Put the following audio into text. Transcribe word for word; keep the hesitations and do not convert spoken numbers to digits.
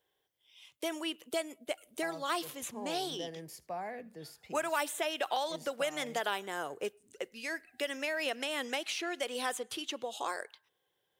then we then th- their of life the is made. That inspired this piece. What do I say to all of the women that I know? If, if you're going to marry a man, make sure that he has a teachable heart.